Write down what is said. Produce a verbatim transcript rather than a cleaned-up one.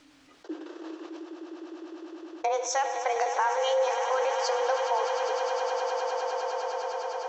Рецепт приготовления курицы в духовке.